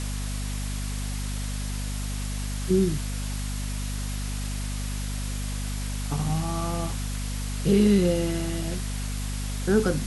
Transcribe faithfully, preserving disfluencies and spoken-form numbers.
うん。ああ、へえ。なんか